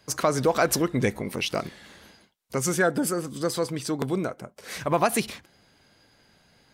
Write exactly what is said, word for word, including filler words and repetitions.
es quasi doch als Rückendeckung verstanden. Das ist ja das, ist das, was mich so gewundert hat. Aber was ich